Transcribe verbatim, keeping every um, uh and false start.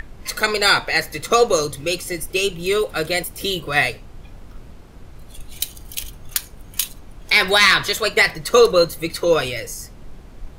coming up as the Towboat makes its debut against Tigre. And wow, just like that, the Towboat's victorious.